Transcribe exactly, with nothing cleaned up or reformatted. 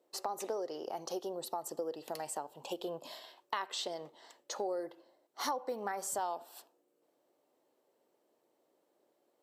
responsibility and taking responsibility for myself and taking action toward helping myself